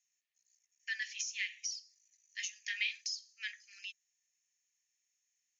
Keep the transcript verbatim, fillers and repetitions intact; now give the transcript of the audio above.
Beneficiaris: ajuntaments, mancomunitats.